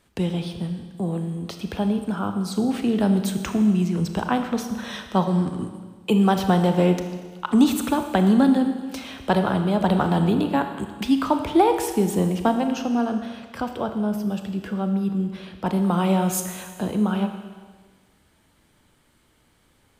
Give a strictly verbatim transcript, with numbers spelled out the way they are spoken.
berechnen. Und die Planeten haben so viel damit zu tun, wie sie uns beeinflussen, warum in manchmal in der Welt nichts klappt, bei niemandem, bei dem einen mehr, bei dem anderen weniger, wie komplex wir sind. Ich meine, wenn du schon mal an Kraftorten warst, zum Beispiel die Pyramiden, bei den Mayas, äh, im Maya